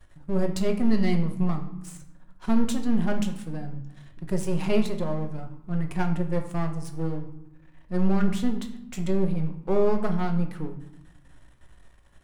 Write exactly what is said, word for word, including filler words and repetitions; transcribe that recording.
who had taken the name of monks, hunted and hunted for them, because he hated Oliver on account of their father's will, and wanted to do him all the harm he could.